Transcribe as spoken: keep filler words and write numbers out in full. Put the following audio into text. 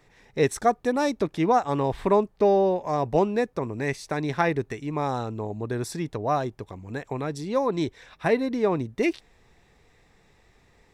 えー、使ってないときは、あの、フロント、あボンネットのね、下に入るって、今のモデルスリーと ワイ とかもね、同じように入れるようにでき